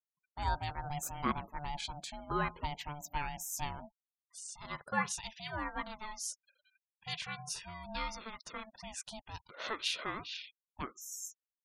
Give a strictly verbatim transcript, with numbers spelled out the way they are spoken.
We'll be releasing that information to more patrons very soon. And of course, if you are one of those patrons who knows ahead of time, please keep it hush hush. Yes.